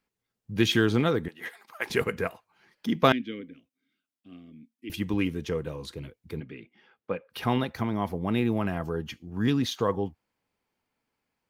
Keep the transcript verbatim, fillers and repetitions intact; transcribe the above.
this year is another good year to buy Joe Adell. Keep buying Joe Adell um, if you believe that Joe Adell is going to going to be. But Kelenic coming off a one eighty-one average, really struggled